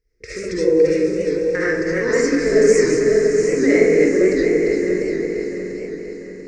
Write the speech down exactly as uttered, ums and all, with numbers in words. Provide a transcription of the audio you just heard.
and as he goes